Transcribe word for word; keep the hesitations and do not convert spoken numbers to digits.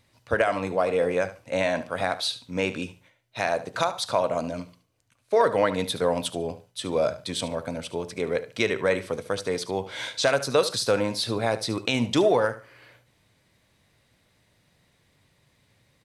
predominantly white area, and perhaps maybe had the cops called on them for going into their own school to uh, do some work on their school to get re- get it ready for the first day of school. Shout out to those custodians who had to endure